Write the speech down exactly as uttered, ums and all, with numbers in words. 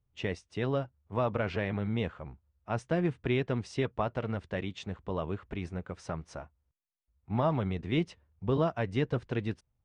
часть тела воображаемым мехом, оставив при этом все паттерны вторичных половых признаков самца. Мама-медведь была одета в традиционную